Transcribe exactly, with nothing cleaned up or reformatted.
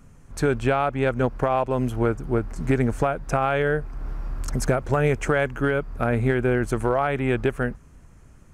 to a job, you have no problems with, with getting a flat tire. It's got plenty of tread grip. I hear there's a variety of different